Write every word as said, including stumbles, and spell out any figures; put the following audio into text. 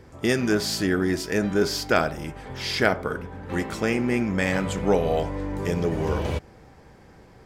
In this series, in this study, Shepherd, reclaiming man's role in the world.